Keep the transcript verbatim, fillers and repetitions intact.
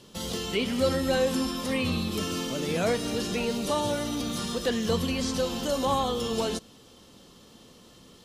They'd run around free while the earth was being born, but the loveliest of them all was